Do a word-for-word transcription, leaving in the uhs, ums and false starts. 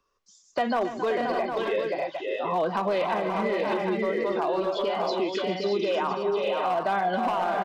三到五个人的感觉，然后他会按日就是说多少欧一天去出租这样。呃，当然的话，